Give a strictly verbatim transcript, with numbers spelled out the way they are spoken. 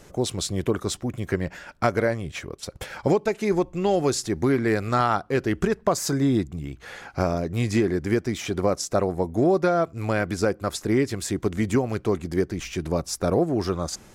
Космос не только спутниками ограничиваться. Вот такие вот новости были на этой предпоследней э, неделе две тысячи двадцать второго года. Мы обязательно встретимся и подведем итоги две тысячи двадцать второго уже на